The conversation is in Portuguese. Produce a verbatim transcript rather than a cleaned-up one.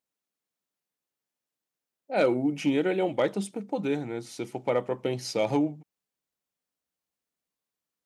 É, o dinheiro ele é um baita superpoder, né, se você for parar pra pensar o